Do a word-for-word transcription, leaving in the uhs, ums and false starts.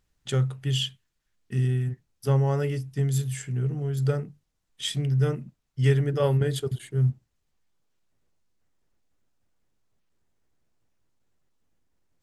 bir e, zamana geçtiğimizi düşünüyorum. O yüzden şimdiden yerimi de almaya çalışıyorum.